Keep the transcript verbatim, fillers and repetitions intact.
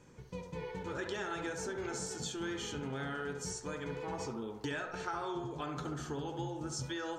But again, I guess I'm in a situation where it's like impossible. Get how uncontrollable this feels?